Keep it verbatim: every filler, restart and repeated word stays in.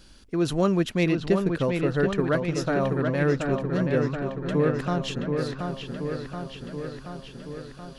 It was one which made it difficult for her to reconcile her marriage with Wyndham to her conscience.